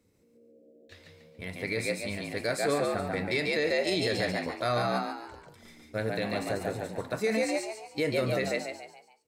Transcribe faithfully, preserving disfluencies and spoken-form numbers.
Y en este, en este, en este caso están pendientes y ya se han exportado. Entonces tenemos estas dos exportaciones y entonces